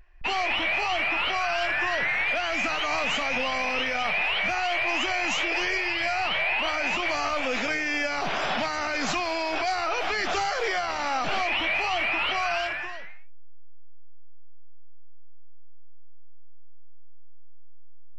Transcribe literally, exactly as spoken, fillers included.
Porco, porco, porco! És a nossa glória! Vamos este dia! Mais uma alegria! Mais uma vitória! Porco, porco, porco!